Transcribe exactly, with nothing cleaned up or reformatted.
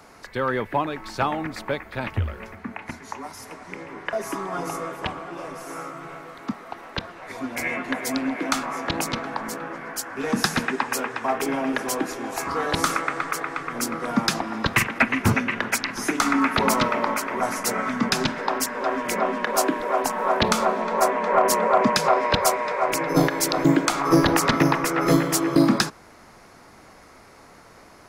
Stereophonic sound spectacular. I see myself blessed with that Babylon is also stressed, and um, we keep singing for Rasta people.